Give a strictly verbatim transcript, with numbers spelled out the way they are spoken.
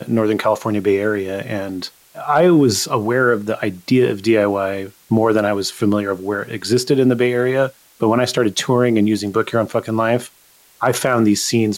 Northern California Bay Area. And I was aware of the idea of D I Y more than I was familiar of where it existed in the Bay Area. But when I started touring and using Book Your Own Fucking Life, I found these scenes